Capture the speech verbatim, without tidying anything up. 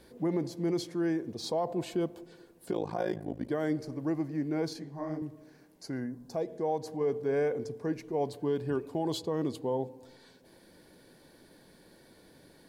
Women's Ministry and Discipleship. Phil Haig will be going to the Riverview Nursing Home to take God's Word there and to preach God's Word here at Cornerstone as well.